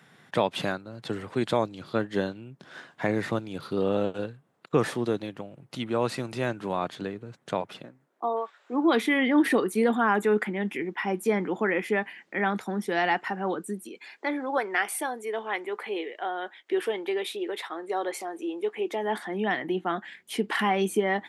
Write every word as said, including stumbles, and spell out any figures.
照片的？就是会照你和人，还是说你和特殊的那种地标性建筑啊之类的照片？哦，如果是用手机的话，就肯定只是拍建筑，或者是让同学来拍拍我自己。但是如果你拿相机的话，你就可以呃，比如说你这个是一个长焦的相机，你就可以站在很远的地方去拍一些